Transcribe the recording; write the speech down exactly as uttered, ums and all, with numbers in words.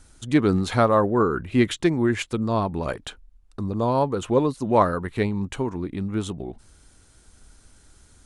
Gibbons had our word. He extinguished the knob light, and the knob as well as the wire became totally invisible.